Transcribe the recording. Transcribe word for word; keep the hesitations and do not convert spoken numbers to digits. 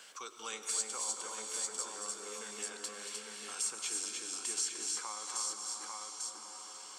put links to all different things that are on the internet, uh, such as discs, cogs,